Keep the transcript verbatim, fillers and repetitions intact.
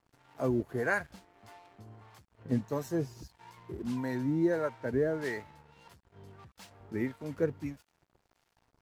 agujerar. Entonces me di a la tarea de, de ir con un carpintero